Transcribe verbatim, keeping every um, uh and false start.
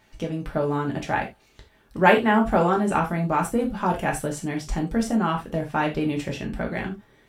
giving Prolon a try. Right now, Prolon is offering Boss Babe podcast listeners ten percent off their five-day nutrition program.